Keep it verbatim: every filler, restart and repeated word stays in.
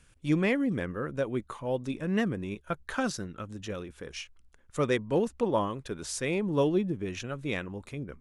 You may remember that we called the anemone a cousin of the jellyfish, for they both belong to the same lowly division of the animal kingdom.